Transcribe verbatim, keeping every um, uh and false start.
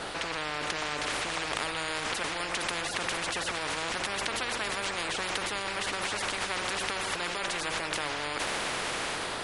która nad filmem, ale łączy to jest oczywiście słowo. To jest to, co jest najważniejsze i to, co myślę wszystkich artystów najbardziej zachęcało.